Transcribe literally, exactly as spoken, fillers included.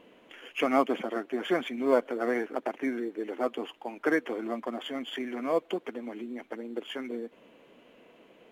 Yo noto esa reactivación, sin duda a través, a partir de, de los datos concretos del Banco Nación sí lo noto. Tenemos líneas para inversión de